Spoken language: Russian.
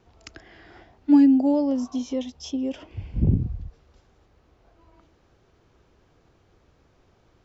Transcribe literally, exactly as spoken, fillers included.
мой голос дезертир